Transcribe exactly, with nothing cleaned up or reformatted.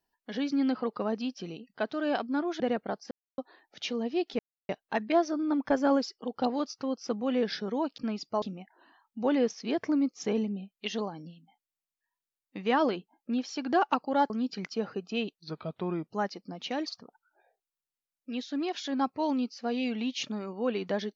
жизненных руководителей, которые обнаружили благодаря процессу в человеке, обязанным, казалось, руководствоваться более широкими, исполнимыми, более светлыми целями и желаниями. Вялый, не всегда аккуратный исполнитель тех идей, за которые платит начальство, не сумевший наполнить своей личной волей даже